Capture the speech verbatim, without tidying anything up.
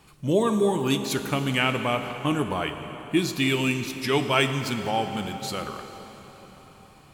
More and more leaks are coming out about Hunter Biden, his dealings, Joe Biden's involvement, et cetera.